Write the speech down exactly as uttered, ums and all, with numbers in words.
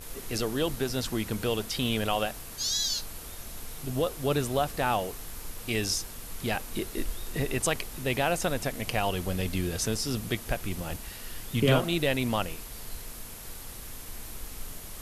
is a real business where you can build a team and all that. What what is left out is, yeah, it, it, it's like they got us on a technicality when they do this. And this is a big pet peeve of mine. You yeah. don't need any money.